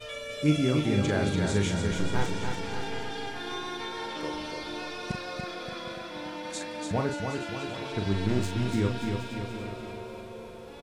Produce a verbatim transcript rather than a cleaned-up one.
Ethiopian jazz musician. One is one is one is could we use Ethiopia?